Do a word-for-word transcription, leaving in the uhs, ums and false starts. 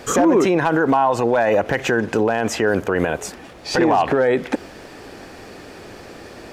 seventeen hundred miles away, a picture lands here in three minutes. Pretty wild. Great.